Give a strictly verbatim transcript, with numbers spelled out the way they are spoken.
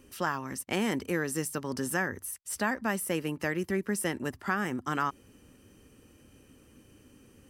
flowers, and irresistible desserts. Start by saving thirty-three percent with Prime on all